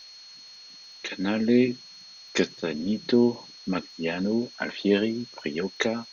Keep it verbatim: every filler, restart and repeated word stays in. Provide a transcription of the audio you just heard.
Canale, Castagneto, Magliano, Alfieri, Braiocca,